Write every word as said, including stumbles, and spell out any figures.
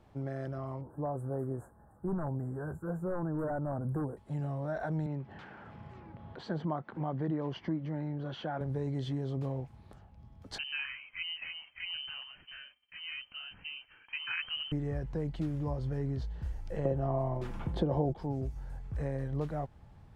Man, um, Las Vegas, you know me. That's, that's the only way I know how to do it. You know, I, I mean, since my my video Street Dreams I shot in Vegas years ago. Yeah, thank you, Las Vegas, and um, to the whole crew. And look out.